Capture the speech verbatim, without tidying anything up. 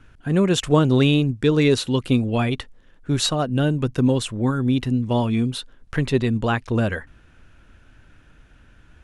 I noticed one lean, bilious-looking wight who sought none but the most worm-eaten volumes printed in black letter.